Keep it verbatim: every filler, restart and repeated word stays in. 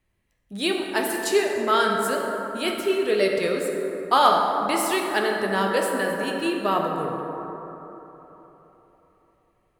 یِم اسہِ چھِ مان ژٕ ییٚتھی رِلیٹِوز آ ڈسٹرک اننت ناگس نزدیٖکی بابہ گُنڈ۔